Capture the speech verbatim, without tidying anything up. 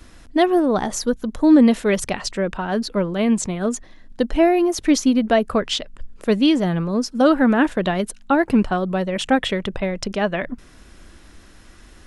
Nevertheless, with the pulmoniferous gastropods, or land snails, the pairing is preceded by courtship. For these animals, though hermaphrodites, are compelled by their structure to pair together.